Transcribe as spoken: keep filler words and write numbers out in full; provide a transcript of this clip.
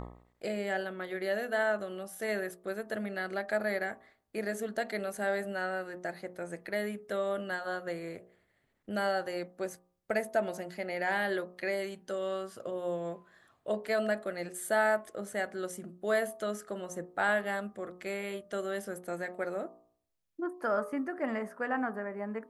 eh, a la mayoría de edad o no sé, después de terminar la carrera y resulta que no sabes nada de tarjetas de crédito, nada de, nada de pues préstamos en general o créditos o, o qué onda con el S A T, o sea, los impuestos, cómo se pagan, por qué y todo eso, ¿estás de acuerdo? Justo, siento que en la escuela nos deberían de